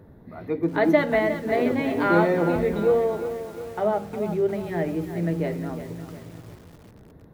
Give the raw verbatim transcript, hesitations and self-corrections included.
अच्छा मैं नहीं नहीं आपकी वीडियो अब आपकी वीडियो नहीं आ रही है इसलिए मैं कह रही हूँ आपको।